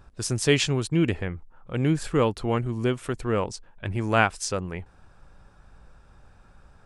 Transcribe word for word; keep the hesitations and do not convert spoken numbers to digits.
The sensation was new to him, a new thrill to one who lived for thrills, and he laughed suddenly.